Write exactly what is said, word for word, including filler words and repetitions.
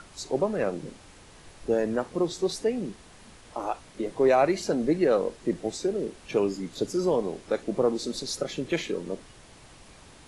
s Aubameyangem. To je naprosto stejný. A jako já, když jsem viděl ty posily Chelsea před sezónou, tak opravdu jsem se strašně těšil na